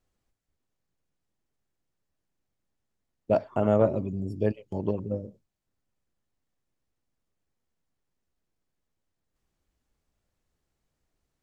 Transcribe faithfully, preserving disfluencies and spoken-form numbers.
لا انا بقى بالنسبه لي الموضوع ده.